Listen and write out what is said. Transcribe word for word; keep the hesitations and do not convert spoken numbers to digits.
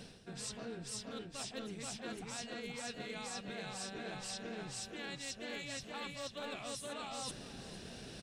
من طحت هشت علي ثيابه يعني دايت حافظ العصر